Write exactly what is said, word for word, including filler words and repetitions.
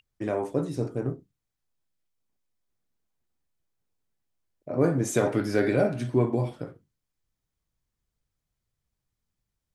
Il a refroidi ça après, non? Ah ouais, mais c'est un peu désagréable du coup à boire, frère.